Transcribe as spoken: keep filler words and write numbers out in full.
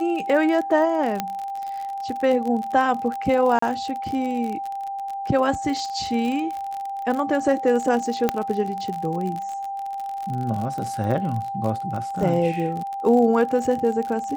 Eu ia até te perguntar, porque eu acho que, que eu assisti... Eu não tenho certeza se eu assisti o Tropa de Elite dois. Nossa, sério? Gosto bastante. Sério. O um eu tenho certeza que eu assisti.